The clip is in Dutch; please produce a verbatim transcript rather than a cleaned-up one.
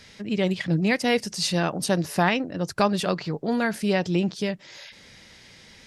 Iedereen die gedoneerd heeft, dat is uh, ontzettend fijn. En dat kan dus ook hieronder via het linkje.